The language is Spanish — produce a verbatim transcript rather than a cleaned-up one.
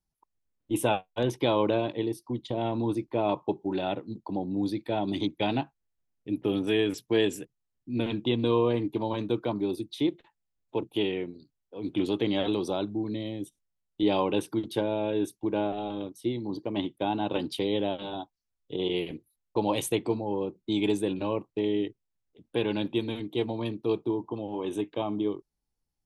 Y sabes que ahora él escucha música popular como música mexicana. Entonces, pues no entiendo en qué momento cambió su chip, porque incluso tenía los álbumes y ahora escucha, es pura, sí, música mexicana, ranchera, eh, como este, como Tigres del Norte, pero no entiendo en qué momento tuvo como ese cambio.